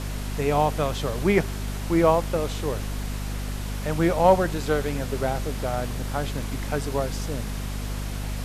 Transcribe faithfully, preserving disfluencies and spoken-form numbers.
They all fell short. We, we all fell short. And we all were deserving of the wrath of God and the punishment because of our sin.